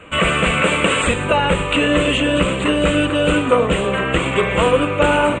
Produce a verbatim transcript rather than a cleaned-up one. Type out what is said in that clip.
C'est pas que je te demande de prendre part.